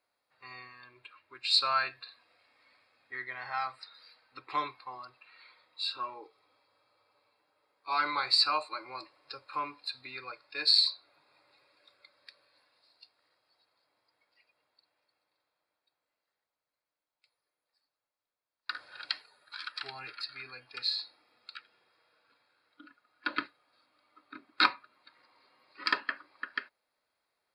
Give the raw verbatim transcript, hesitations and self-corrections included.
and which side you're gonna have the pump on. So I myself, I want the pump to be like this. I want it to be like this.